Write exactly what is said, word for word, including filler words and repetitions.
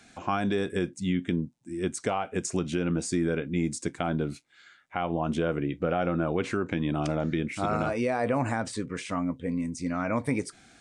behind it. It you can it's got its legitimacy that it needs to kind of have longevity. But I don't know. What's your opinion on it? I'd be interested uh, to know. Yeah, I don't have super strong opinions. You know, I don't think it's